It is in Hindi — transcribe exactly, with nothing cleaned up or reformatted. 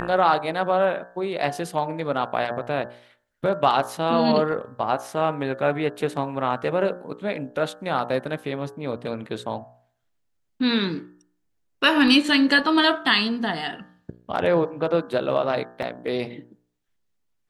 सिंगर आ गए ना, पर कोई ऐसे सॉन्ग नहीं बना पाया, पता है। पर बादशाह हम्म। और बादशाह मिलकर भी अच्छे सॉन्ग बनाते हैं, पर उसमें इंटरेस्ट नहीं आता, इतने फेमस नहीं होते उनके सॉन्ग। हम्म। पर हनी सिंह का तो मतलब टाइम था यार। अरे उनका तो जलवा था एक टाइम पे।